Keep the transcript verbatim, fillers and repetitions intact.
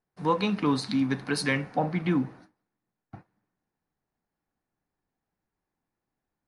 working closely with President Pompidou.